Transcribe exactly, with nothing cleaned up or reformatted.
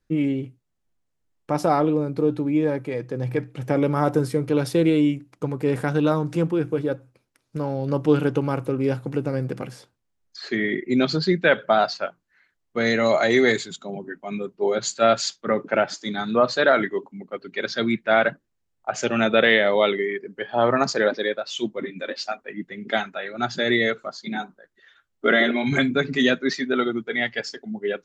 y pasa algo dentro de tu vida que tenés que prestarle más atención que la serie y como que dejas de lado un tiempo y después ya no, no puedes retomar, te olvidas completamente, parece. Sí, y no sé si te pasa, pero hay veces como que cuando tú estás procrastinando hacer algo, como que tú quieres evitar hacer una tarea o algo y te empiezas a ver una serie, la serie está súper interesante y te encanta, y una serie fascinante, pero en el momento en que ya tú hiciste lo que tú tenías que hacer, como que ya tú